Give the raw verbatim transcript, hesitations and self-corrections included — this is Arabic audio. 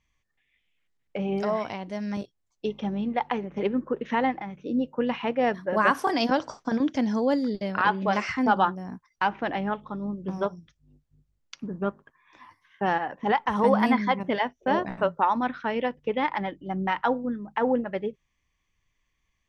آه، اه اعدام ميت. ايه كمان؟ لا انا تقريبا كل... فعلا انا تلاقيني كل حاجه ب... بس. وعفوا ايها القانون كان هو اللي اللي عفوا ملحن طبعا. ال... عفوا ايها القانون اه بالظبط. بالظبط. ف... فلا هو انا فنان خدت لفه ف- رائع. في عمر خيرت كده. انا لما اول اول ما بديت